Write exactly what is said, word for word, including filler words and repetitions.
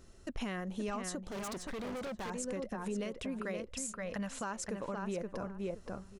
the pan, he the also pan, placed he also a pretty little basket of Villetri grapes, grapes and a flask and of Orvieto.